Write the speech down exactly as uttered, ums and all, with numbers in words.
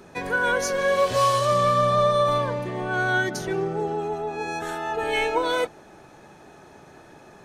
可是我的主为我